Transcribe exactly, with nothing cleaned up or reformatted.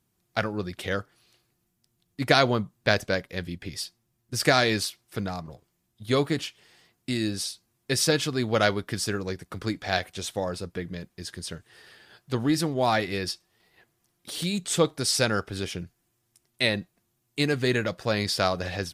I don't really care. The guy won back-to-back M V Ps. This guy is phenomenal. Jokic is essentially what I would consider like the complete package as far as a big man is concerned. The reason why is he took the center position and innovated a playing style that has